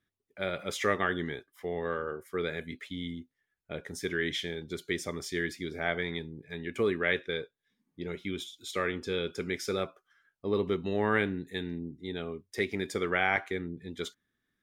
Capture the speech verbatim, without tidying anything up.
a, a strong argument for for the M V P uh, consideration just based on the series he was having. And and you're totally right that, you know, he was starting to to mix it up a little bit more and and you know taking it to the rack and and just